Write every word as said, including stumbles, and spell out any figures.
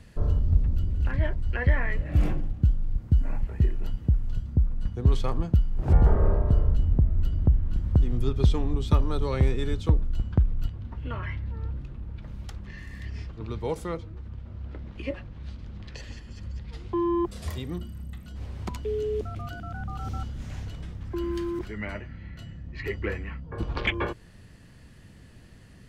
Nå, det, nå, det har jeg ikke. Ja, for helvede. Hvem er du sammen med? Jamen, ved personen, du er sammen med, at du har ringet et et to? Nej. Er du blevet bortført? Ja. Iben? Hvem er det? I skal ikke blande jer.